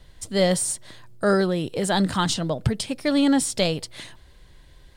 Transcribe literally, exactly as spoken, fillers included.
this early is unconscionable, particularly in a state